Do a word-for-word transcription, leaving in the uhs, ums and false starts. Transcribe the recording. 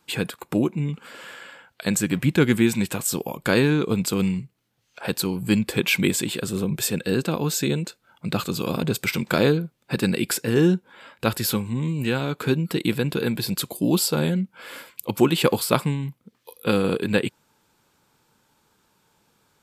ich halt geboten, Einzelgebieter gewesen. Ich dachte so, oh geil, und so ein, halt so Vintage-mäßig, also so ein bisschen älter aussehend, und dachte so, ah, das ist bestimmt geil, hätte eine X L, dachte ich so, hm, ja, könnte eventuell ein bisschen zu groß sein, obwohl ich ja auch Sachen äh, in der